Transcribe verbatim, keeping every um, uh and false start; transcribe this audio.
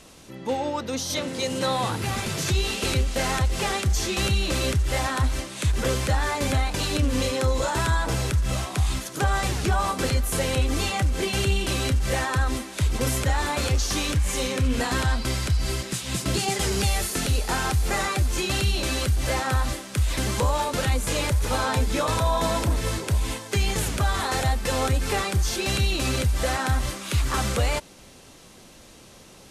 В будущем кино Кончита, Кончита, брутально и мило. В твоем лице небритом густая щетина. Гермес и Афродита в образе твоем. Ты с бородой, Кончита, об этом